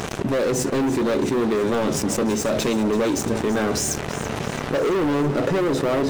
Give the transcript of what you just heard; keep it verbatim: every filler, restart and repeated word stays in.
but it's only if, like, if you want to do advanced and suddenly start changing the weights stuff in your mouse. But you know, appearance-wise,